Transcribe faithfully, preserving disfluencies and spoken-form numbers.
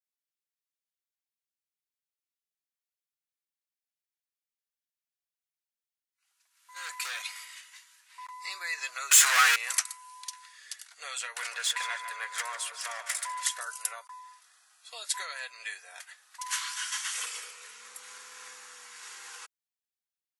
Okay. Anybody that knows who I am knows I wouldn't disconnect an exhaust without starting it up. So let's go ahead and do that.